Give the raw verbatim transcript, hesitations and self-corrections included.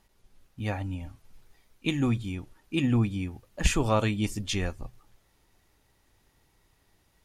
Yeɛni: Illu-iw, Illu-iw, acuɣer i yi-teǧǧiḍ?